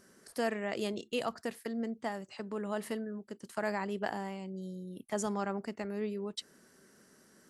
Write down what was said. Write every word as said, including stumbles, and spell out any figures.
اكتر يعني ايه اكتر فيلم انت بتحبه، اللي هو الفيلم اللي ممكن تتفرج عليه بقى يعني كذا مرة، ممكن تعمله ري واتش؟